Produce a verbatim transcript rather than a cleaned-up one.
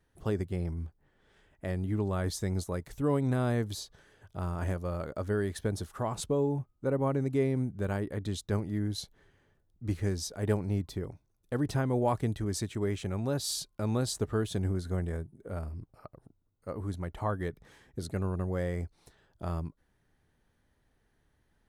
play the game and utilize things like throwing knives. Uh, I have a, a very expensive crossbow that I bought in the game that I, I just don't use because I don't need to. Every time I walk into a situation, unless unless the person who is going to, um, uh, who's my target, is going to run away, um,